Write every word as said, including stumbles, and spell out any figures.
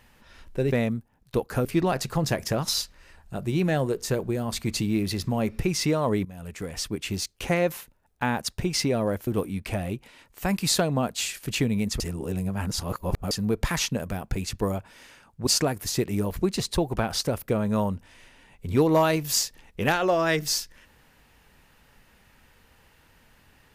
that f m dot co. If you'd like to contact us, uh, the email that uh, we ask you to use is my P C R email address, which is kev at p c r f o dot u k. Thank you so much for tuning into Illingham and Cyclops, and we're passionate about Peterborough. We'll slag the city off. We just talk about stuff going on in your lives, in our lives.